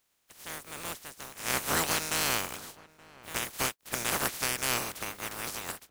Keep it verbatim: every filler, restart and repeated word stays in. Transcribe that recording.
Mimosas don't really know. People can never say no to a good restaurant.